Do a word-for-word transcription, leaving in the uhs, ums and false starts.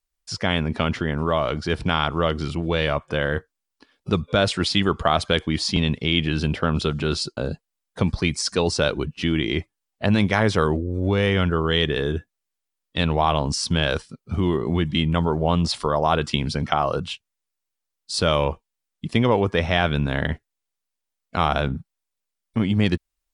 guy in the country in Ruggs. If not, Ruggs is way up there. The best receiver prospect we've seen in ages in terms of just a complete skill set with Jeudy. And then guys are way underrated in Waddle and Smith, who would be number ones for a lot of teams in college. So you think about what they have in there. Uh, you made the